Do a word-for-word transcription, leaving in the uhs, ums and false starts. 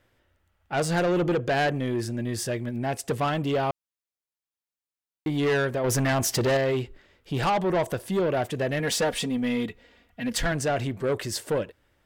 I also had a little bit of bad news in the news segment, and that's Divine Diablo. The year that was announced today. He hobbled off the field after that interception he made, and it turns out he broke his foot.